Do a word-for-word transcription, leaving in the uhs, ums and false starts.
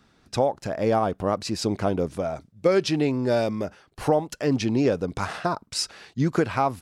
talk to A I, perhaps you're some kind of uh, burgeoning um, prompt engineer, then perhaps you could have